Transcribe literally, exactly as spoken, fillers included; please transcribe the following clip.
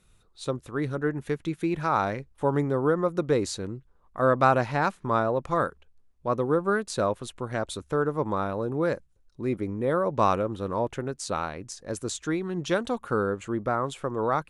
some three hundred fifty feet high, forming the rim of the basin, are about a half mile apart, while the river itself is perhaps a third of a mile in width, leaving narrow bottoms on alternate sides as the stream in gentle curves rebounds from the rocky